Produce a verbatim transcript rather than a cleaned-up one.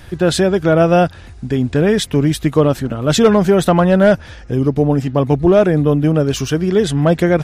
sea declarada de interés turístico nacional. Así lo anunció esta mañana el Grupo Municipal Popular, en donde una de sus ediles, Maica García,